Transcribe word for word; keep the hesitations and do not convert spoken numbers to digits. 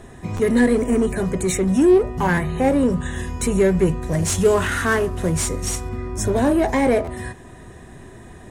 You're not in any competition. You are heading to your big place, your high places. So while you're at it,